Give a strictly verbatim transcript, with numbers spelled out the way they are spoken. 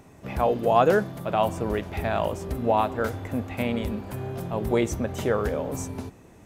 repel water, but also repels water-containing uh, waste materials.